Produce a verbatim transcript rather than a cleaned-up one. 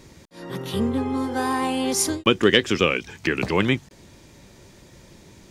A kingdom of ice. Metric exercise. Care to join me?